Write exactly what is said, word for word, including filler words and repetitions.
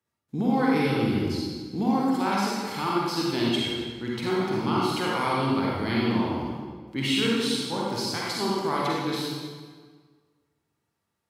More aliens, more classic comics adventure. Return to Monster Island by Graham Norton. Be sure to support this excellent project this